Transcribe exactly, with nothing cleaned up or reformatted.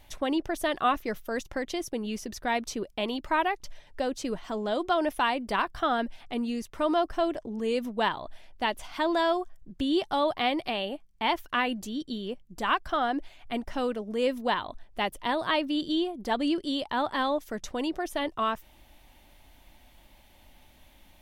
twenty percent off your first purchase when you subscribe to any product. Go to hello bonafide dot com and use promo code LIVEWELL. That's hello, B O N A F I D E dot com and code LIVEWELL. That's L I V E W E L L for twenty percent off.